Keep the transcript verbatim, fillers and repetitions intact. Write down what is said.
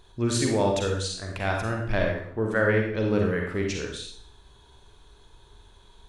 Lucy Walters and Catherine Pegg were very illiterate creatures.